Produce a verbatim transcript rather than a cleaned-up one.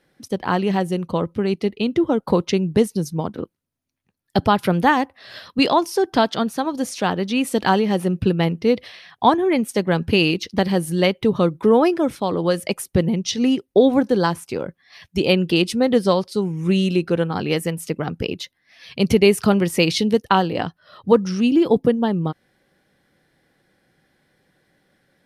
that Alia has incorporated into her coaching business model. Apart from that, we also touch on some of the strategies that Alia has implemented on her Instagram page that has led to her growing her followers exponentially over the last year. The engagement is also really good on Alia's Instagram page. In today's conversation with Alia, what really opened my mind